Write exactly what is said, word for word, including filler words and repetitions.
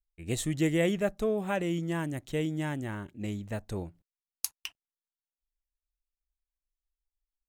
Gĩcunjĩ gĩa ithatũ harĩ inyanya kĩa inyanya nĩ ithatũ.